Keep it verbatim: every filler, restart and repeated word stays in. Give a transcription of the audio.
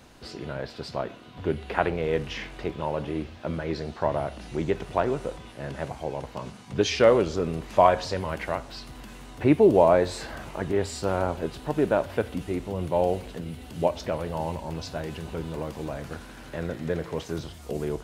You know, it's just like good cutting edge technology, amazing product. We get to play with it and have a whole lot of fun. This show is in five semi-trucks. People-wise, I guess uh, it's probably about fifty people involved in what's going on on the stage, including the local labour. And then of course there's all the